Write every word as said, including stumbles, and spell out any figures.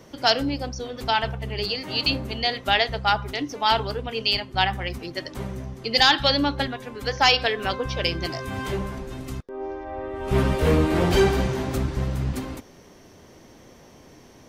கருமேகம் சூழ்ந்து காணப்பட்ட நிலையில் இடி மின்னல் பலத்த காற்றுடன் சுமார் ஒரு மணி நேரம் கனமழை பெய்தது. இதனால் பொதுமக்கள் மற்றும் விவசாயிகள் மகிழ்ச்சி அடைந்தனர்.